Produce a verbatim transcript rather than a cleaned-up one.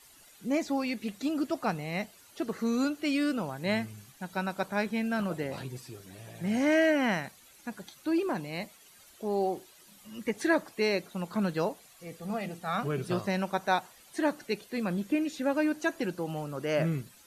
ね、そういうピッキングとかね、ちょっと不運っていうのはね、うん、なかなか大変なので。怖いですよね。ねえ。なんかきっと今ね、こう、って辛くて、その彼女、えっと、ノエルさん、女性の方、辛くてきっと今眉間にシワが寄っちゃってると思うので、うん、